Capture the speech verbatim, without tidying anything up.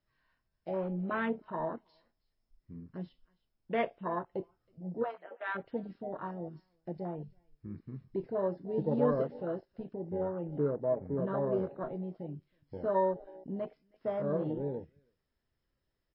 And my pot, mm. that pot, it went around twenty-four hours a day. Mm-hmm. Because we used it first, people boring yeah. now we have got anything. Yeah. So next family,